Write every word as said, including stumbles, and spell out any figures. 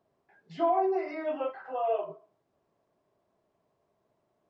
Join the Earlook Club.